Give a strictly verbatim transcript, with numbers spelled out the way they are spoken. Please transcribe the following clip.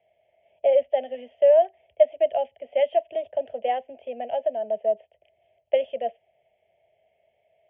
Er ist ein Regisseur, der sich mit oft gesellschaftlich kontroversen Themen auseinandersetzt, welche das